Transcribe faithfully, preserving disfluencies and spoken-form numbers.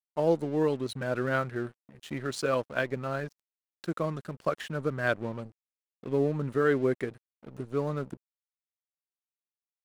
All the world was mad around her, and she herself, agonized, took on the complexion of a madwoman, of a woman very wicked, of the villain of the